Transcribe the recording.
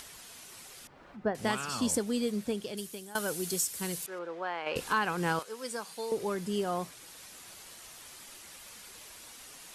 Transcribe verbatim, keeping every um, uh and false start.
But that's, wow. She said, we didn't think anything of it. We just kind of threw it away. I don't know. It was a whole ordeal.